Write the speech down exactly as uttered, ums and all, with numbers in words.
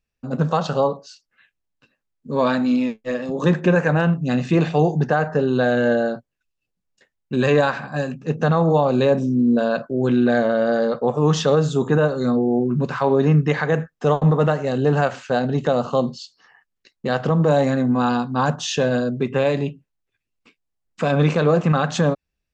ما تنفعش خالص. ويعني وغير كده كمان يعني في الحقوق بتاعت ال- اللي هي التنوع، اللي هي ال- وال- وحقوق الشواذ وكده والمتحولين. دي حاجات ترامب بدأ يقللها في أمريكا خالص. يعني ترامب يعني ما ما عادش بيتهيألي في أمريكا دلوقتي ما عادش